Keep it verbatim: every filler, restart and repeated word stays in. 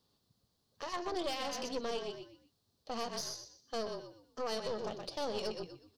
I wanted to ask if you might, perhaps, oh, oh, I don't know if I can tell you.